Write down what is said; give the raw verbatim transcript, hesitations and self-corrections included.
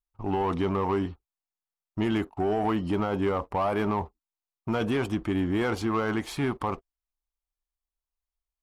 Логиновой, Меликовой, Геннадию Опарину, Надежде Переверзевой, Алексею Порт...